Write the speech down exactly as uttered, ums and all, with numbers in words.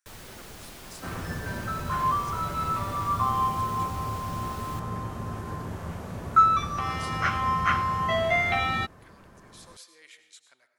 Associations connect.